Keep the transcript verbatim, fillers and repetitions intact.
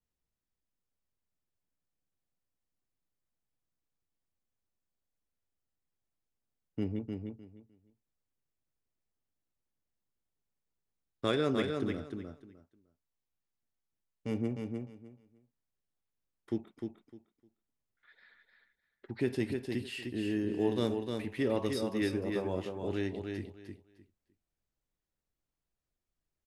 Hı hı hı hı. Hı hı. Tayland'a gittim ben. Gittim ben. Hı hı hı hı. Puk, Puk, Puk. Phuket'e gittik. Ee, oradan Pipi Adası diye bir ada var. Oraya gittik.